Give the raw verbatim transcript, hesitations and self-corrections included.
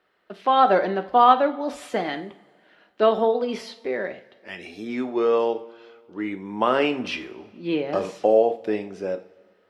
the Father, and the Father will send the Holy Spirit. And he will remind you yes. of all things that